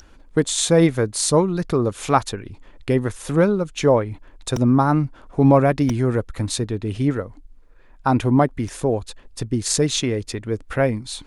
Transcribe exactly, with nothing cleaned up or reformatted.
which savoured so little of flattery, gave a thrill of joy to the man whom already Europe considered a hero, and who might be thought to be satiated with praise.